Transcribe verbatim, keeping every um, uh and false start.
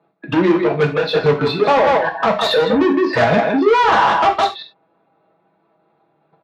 Doe je het ook met mensen veel plezier? Oh, absoluut, hè? Ja, absoluut.